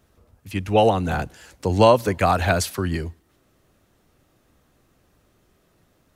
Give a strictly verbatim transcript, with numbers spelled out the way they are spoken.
if you dwell on that, the love that God has for you.